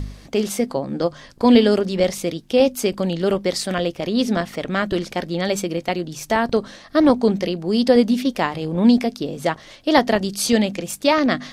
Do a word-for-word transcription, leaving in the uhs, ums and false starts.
Il secondo, con le loro diverse ricchezze e con il loro personale carisma, ha affermato il cardinale segretario di Stato, hanno contribuito ad edificare un'unica Chiesa e la tradizione cristiana